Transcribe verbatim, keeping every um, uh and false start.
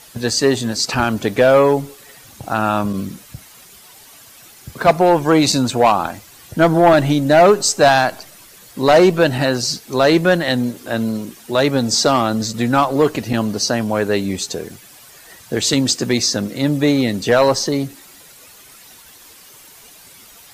the decision it's time to go. Um, a couple of reasons why. Number one, he notes that Laban has Laban and, and Laban's sons do not look at him the same way they used to. There seems to be some envy and jealousy.